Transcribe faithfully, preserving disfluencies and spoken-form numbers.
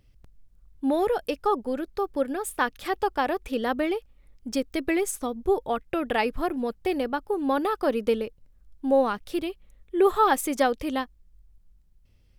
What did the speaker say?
ମୋର ଏକ ଗୁରୁତ୍ୱପୂର୍ଣ୍ଣ ସାକ୍ଷାତକାର ଥିଲାବେଳେ, ଯେତେବେଳେ ସବୁ ଅଟୋ ଡ୍ରାଇଭର ମୋତେ ନେବାକୁ ମନା କରିଦେଲେ, ମୋ ଆଖିରେ ଲୁହ ଆସିଯାଉଥିଲା।